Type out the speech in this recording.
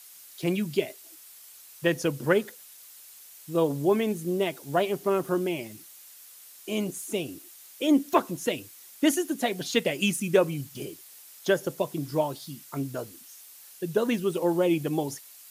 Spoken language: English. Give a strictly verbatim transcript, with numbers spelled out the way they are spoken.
can you get than to break the woman's neck right in front of her man? Insane. In fucking insane. This is the type of shit that E C W did just to fucking draw heat on Dudley's. The Dudleys was already the most